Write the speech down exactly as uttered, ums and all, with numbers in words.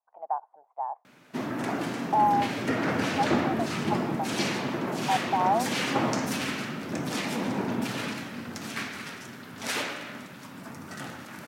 talking about some stuff. Um, about